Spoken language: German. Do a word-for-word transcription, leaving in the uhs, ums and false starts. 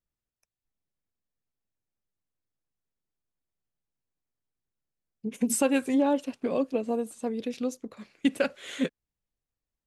Das hat jetzt, ja, ich dachte mir auch, das hat jetzt, das habe ich richtig Lust bekommen wieder.